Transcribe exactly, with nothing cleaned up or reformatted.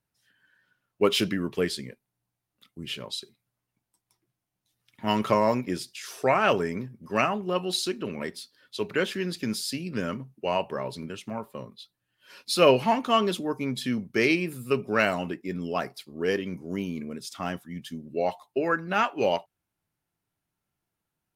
What should be replacing it? We shall see. Hong Kong is trialing ground level signal lights so pedestrians can see them while browsing their smartphones. So Hong Kong is working to bathe the ground in lights, red and green, when it's time for you to walk or not walk